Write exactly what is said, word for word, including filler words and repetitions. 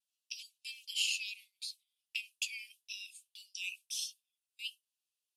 and in the shadows and turn off the lights. We